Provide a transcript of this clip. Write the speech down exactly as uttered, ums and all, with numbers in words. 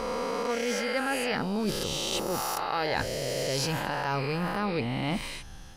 Corrigi demasiado, muito. Olha, a gente tá aguenta, aguenta.